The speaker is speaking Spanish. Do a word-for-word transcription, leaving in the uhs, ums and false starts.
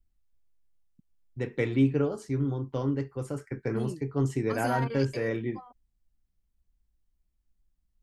de peligros y un montón de cosas que tenemos Sí. que O considerar sea, el, antes de el- él.